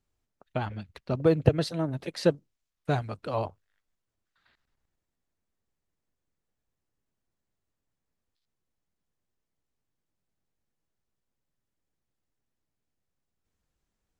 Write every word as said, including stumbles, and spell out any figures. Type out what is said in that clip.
فاهمك. طب انت مثلا هتكسب. فاهمك اه.